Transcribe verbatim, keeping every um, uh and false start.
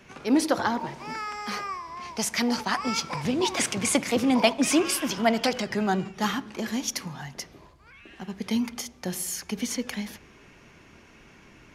Ihr müsst doch arbeiten. Das kann doch warten. Ich will nicht, dass gewisse Gräfinnen denken, sie müssen sich um meine Töchter kümmern. Da habt ihr recht, Hoheit. Aber bedenkt, dass gewisse Gräfin